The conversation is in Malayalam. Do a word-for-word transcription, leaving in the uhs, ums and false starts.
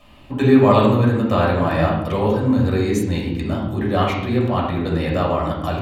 ബോളിവുഡിലെ വളർന്നുവരുന്ന താരമായ രോഹൻ മെഹ്റയെ സ്നേഹിക്കുന്ന ഒരു രാഷ്ട്രീയ പാർട്ടിയുടെ നേതാവാണ് അൽ.